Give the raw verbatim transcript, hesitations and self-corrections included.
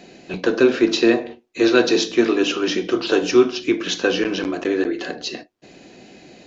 La finalitat del fitxer és la gestió de les sol·licituds d'ajuts i prestacions en matèria d'habitatge.